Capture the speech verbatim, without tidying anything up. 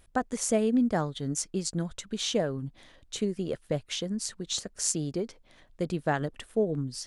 But the same indulgence is not to be shown to the affections which succeeded the developed forms,